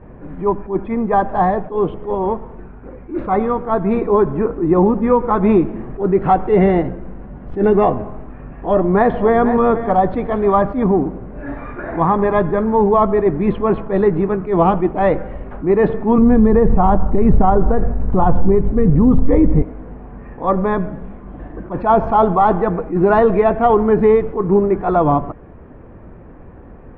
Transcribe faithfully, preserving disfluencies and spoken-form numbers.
जो कोचिन जाता है तो उसको ईसाइयों का भी और यहूदियों का भी वो दिखाते हैं सिनेगॉग। और मैं स्वयं कराची का निवासी हूँ, वहाँ मेरा जन्म हुआ, मेरे बीस वर्ष पहले जीवन के वहाँ बिताए। मेरे स्कूल में मेरे साथ कई साल तक क्लासमेट्स में जूस कई थे, और मैं पचास साल बाद जब इजराइल गया था उनमें से एक को ढूंढ निकाला वहाँ पर।